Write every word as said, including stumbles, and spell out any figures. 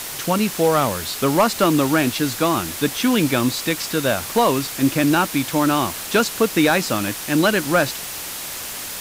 twenty-four hours. The rust on the wrench is gone. The chewing gum sticks to the close and cannot be torn off. Just put the ice on it and let it rest